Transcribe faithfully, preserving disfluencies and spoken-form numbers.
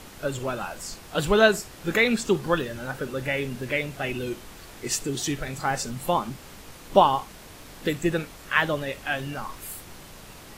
as well as as well as the game's still brilliant, and I think the game the gameplay loop is still super enticing and fun, but they didn't add on it enough.